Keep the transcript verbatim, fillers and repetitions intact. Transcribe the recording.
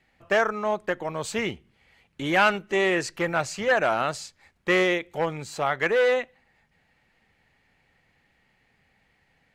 Eterno te conocí, y antes que nacieras te consagré